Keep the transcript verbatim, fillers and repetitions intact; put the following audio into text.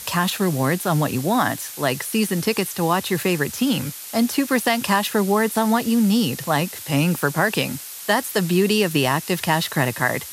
cash rewards on what you want, like season tickets to watch your favorite team, and two percent cash rewards on what you need, like paying for parking. That's the beauty of the Active Cash credit card.